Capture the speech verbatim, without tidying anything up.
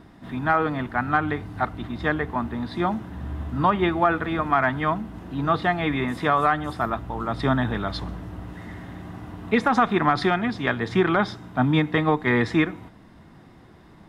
finado en el canal de, artificial de contención, no llegó al río Marañón y no se han evidenciado daños a las poblaciones de la zona. Estas afirmaciones, y al decirlas, también tengo que decir